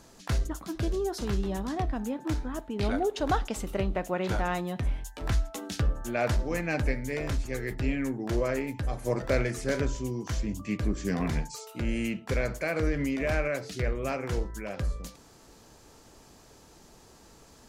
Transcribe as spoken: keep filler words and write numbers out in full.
Los contenidos hoy día van a cambiar muy rápido, claro. mucho más que hace treinta, cuarenta claro. años. La buena tendencia que tiene Uruguay a fortalecer sus instituciones y tratar de mirar hacia el largo plazo.